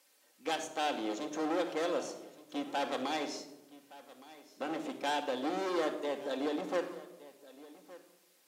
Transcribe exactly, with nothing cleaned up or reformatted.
gastar ali. A gente olhou aquelas que estava mais danificada ali, ali, ali foi